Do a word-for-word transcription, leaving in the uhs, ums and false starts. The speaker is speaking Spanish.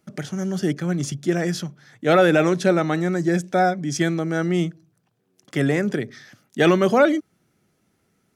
La persona no se dedicaba ni siquiera a eso. Y ahora de la noche a la mañana ya está diciéndome a mí que le entre. Y a lo mejor alguien